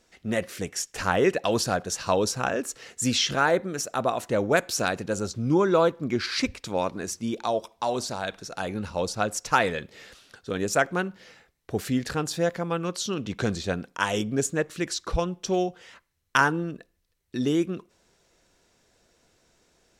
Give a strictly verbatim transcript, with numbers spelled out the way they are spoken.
Netflix teilt außerhalb des Haushalts. Sie schreiben es aber auf der Webseite, dass es nur Leuten geschickt worden ist, die auch außerhalb des eigenen Haushalts teilen. So, und jetzt sagt man, Profiltransfer kann man nutzen und die können sich dann ein eigenes Netflix-Konto anlegen